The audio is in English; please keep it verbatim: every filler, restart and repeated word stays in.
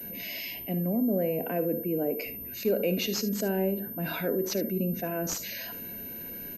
And normally I would be like, feel anxious inside. My heart would start beating fast.